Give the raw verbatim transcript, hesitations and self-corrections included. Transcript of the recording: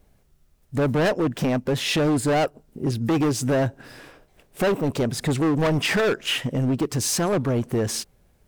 the Brentwood campus shows up as big as the Franklin campus because we're one church and we get to celebrate this.